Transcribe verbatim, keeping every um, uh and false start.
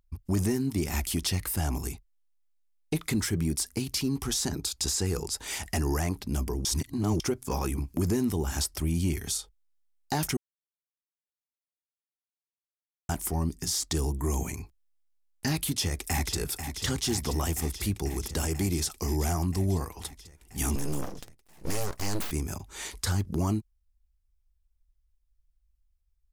within the Accu-Chek family. It contributes eighteen percent to sales and ranked number one in strip volume within the last three years. After the platform is still growing. Accu-Chek Active touches the life of people with diabetes around the world, young and old, male and female, type one